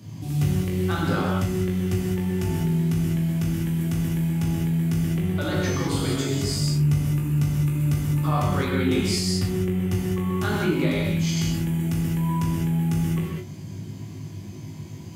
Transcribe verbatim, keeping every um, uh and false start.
And down. Electrical switches. Heart rate release. And engage.